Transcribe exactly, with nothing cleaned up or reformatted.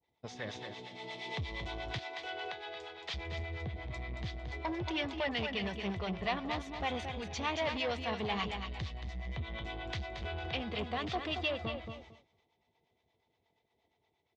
Un tiempo en el que nos encontramos para escuchar a Dios hablar. Entre tanto que llegue,